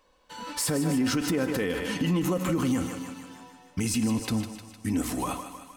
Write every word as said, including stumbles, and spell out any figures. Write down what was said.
Saïl est jeté à terre, il n'y voit plus rien. Mais il entend une voix.